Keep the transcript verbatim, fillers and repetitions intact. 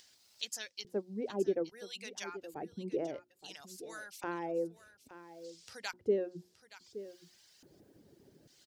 It's a, it's a re- I did a really good job if I can get, you know, four or five, five productive, productive